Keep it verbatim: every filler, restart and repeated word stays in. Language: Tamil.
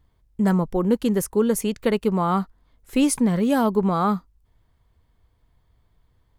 நம்ம பொண்ணுக்கு இந்த ஸ்கூல்ல சீட் கிடைக்குமா? ஃபீஸ் நெறைய ஆகுமா?